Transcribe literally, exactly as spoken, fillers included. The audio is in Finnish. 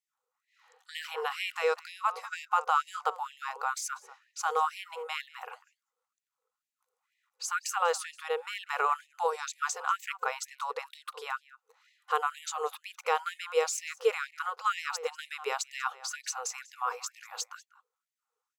Lähinnä heitä, jotka ovat hyvää pataa valtapuolueen kanssa, sanoo Henning Melmer. Saksalaissyntyinen Melmer on Pohjoismaisen Afrikka-instituutin tutkija. Hän on asunut pitkään Namibiassa ja kirjoittanut laajasti Namibiasta ja Saksan siirtomaahistoriasta.